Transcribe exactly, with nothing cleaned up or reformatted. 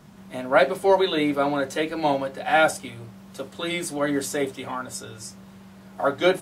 And right before we leave, I want to take a moment to ask you to please wear your safety harnesses. Our good